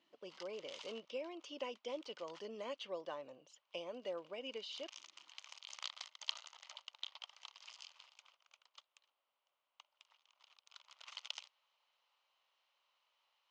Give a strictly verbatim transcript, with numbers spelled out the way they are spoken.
graded and guaranteed identical to natural diamonds, and they're ready to ship.